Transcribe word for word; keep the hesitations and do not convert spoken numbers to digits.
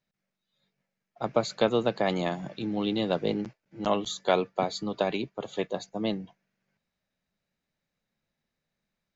A pescador de canya i moliner de vent no els cal pas notari per fer testament.